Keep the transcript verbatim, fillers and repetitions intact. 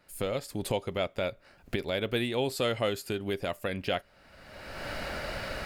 first. We'll talk about that a bit later. But he also hosted with our friend Jack